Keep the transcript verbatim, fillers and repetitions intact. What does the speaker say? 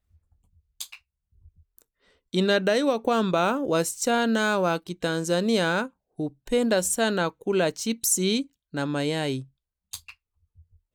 Inadaiwa kwamba wasichana wa Kitanzania hupenda sana kula chipsi na mayai.